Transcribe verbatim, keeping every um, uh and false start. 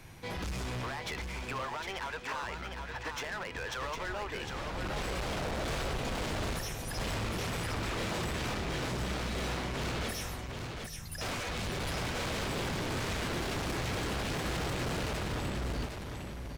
Ratchet, you are running out of time. The generators are overloading.